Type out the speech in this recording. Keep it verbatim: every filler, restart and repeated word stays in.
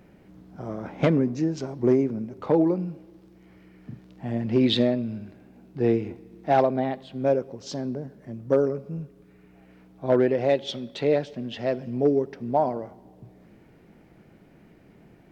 uh, hemorrhages, I believe, in the colon. And he's in the Alamance Medical Center in Burlington. Already had some tests and is having more tomorrow.